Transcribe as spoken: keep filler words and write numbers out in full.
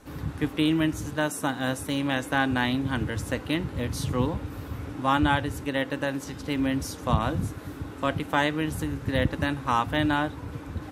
fifteen minutes is the uh, same as the nine hundred second. It's true. one hour is greater than sixty minutes. False. forty-five minutes is greater than half an hour.